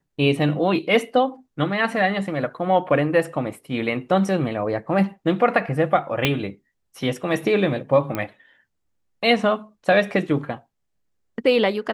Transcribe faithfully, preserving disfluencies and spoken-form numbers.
y dicen, uy, esto no me hace daño si me lo como, por ende es comestible, entonces me lo voy a comer. No importa que sepa horrible, si es comestible me lo puedo comer. Eso, ¿sabes qué es yuca? Sí, la yuca